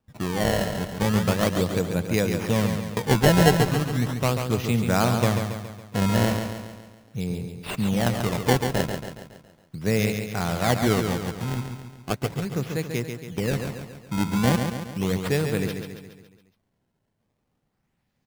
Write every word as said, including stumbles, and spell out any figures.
פורנו ברדיו החברתי הראשון, הגענו לתוכנית מספר שלושים וארבע, עונה שנייה של הפודקאסט, והרדיו התוכנית עוסקת דרך לבנות, לייצר ולשתף.